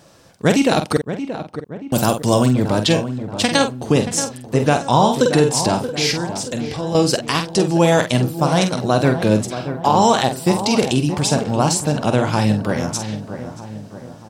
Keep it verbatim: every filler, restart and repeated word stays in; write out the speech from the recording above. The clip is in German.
Ready to upgrade, ready to upgrade without blowing your budget? Check out Quince. They've got all the good stuff, shirts and polos, activewear, and fine leather goods, all at fifty to eighty percent less than other high-end brands.